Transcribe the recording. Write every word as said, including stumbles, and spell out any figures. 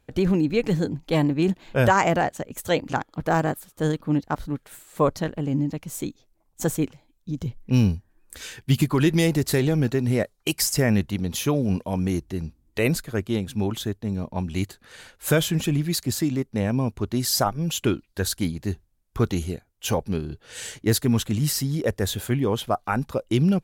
det hun i virkeligheden gerne vil, ja. Der er der altså ekstremt langt, og der er der altså stadig kun et absolut fortal af lande, der kan se sig selv i det. Mm. Vi kan gå lidt mere i detaljer med den her eksterne dimension og med den danske regerings målsætninger om lidt. Først synes jeg lige, vi skal se lidt nærmere på det sammenstød, der skete på det her topmøde. Jeg skal måske lige sige, at der selvfølgelig også var andre emner